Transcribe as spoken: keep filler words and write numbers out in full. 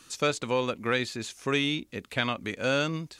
First of all, that grace is free, it cannot be earned,